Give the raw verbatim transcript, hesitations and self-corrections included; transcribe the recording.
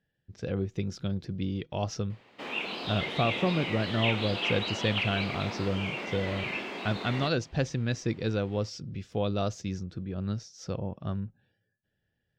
So everything's going to be awesome. Uh, far from it right now, but at the same time, I also don't. Uh, I'm I'm not as pessimistic as I was before last season, to be honest. So um,